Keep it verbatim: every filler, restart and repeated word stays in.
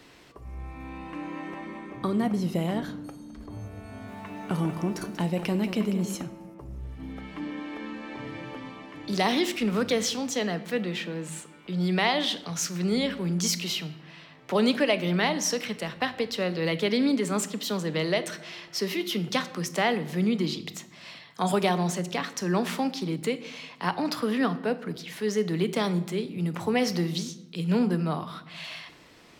En habit vert, rencontre avec un académicien. Il arrive qu'une vocation tienne à peu de choses. Une image, un souvenir ou une discussion. Pour Nicolas Grimal, secrétaire perpétuel de l'Académie des inscriptions et belles-lettres, ce fut une carte postale venue d'Égypte. En regardant cette carte, l'enfant qu'il était a entrevu un peuple qui faisait de l'éternité une promesse de vie et non de mort.